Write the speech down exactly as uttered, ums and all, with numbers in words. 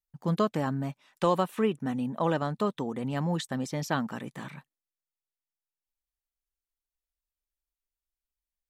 kun toteamme Tova Friedmanin olevan totuuden ja muistamisen sankaritar.